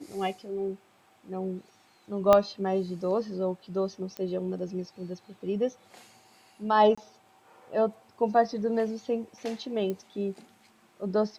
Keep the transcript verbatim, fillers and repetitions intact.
Não é que eu não, não, não goste mais de doces, ou que doce não seja uma das minhas comidas preferidas, mas eu compartilho do mesmo sen- sentimento, que o doce